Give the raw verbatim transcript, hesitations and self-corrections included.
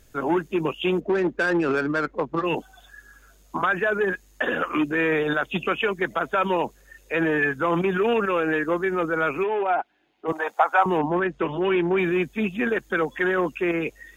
los últimos cincuenta años del Mercosur, más allá de, de la situación que pasamos en el dos mil uno, en el gobierno de la Rúa, donde pasamos momentos muy, muy difíciles, pero creo que